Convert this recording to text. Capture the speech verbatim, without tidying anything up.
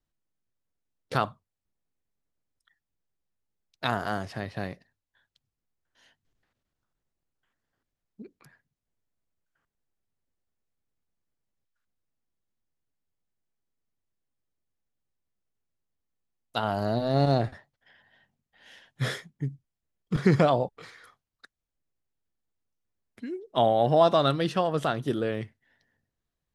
ครับอ่าอ่าใช่ใช่อ่าเอาอ๋อเพราะว่าตอนนั้นไม่ชอบภาษาอังกฤษเลย